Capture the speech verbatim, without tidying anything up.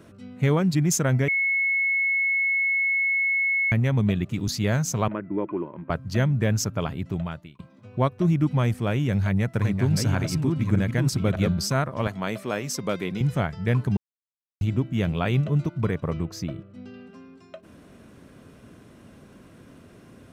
Hewan jenis serangga hanya memiliki usia selama dua puluh empat jam dan setelah itu mati. Waktu hidup mayfly yang hanya terhitung sehari itu digunakan sebagian besar oleh mayfly sebagai nimfa dan kemudian hidup yang lain untuk bereproduksi.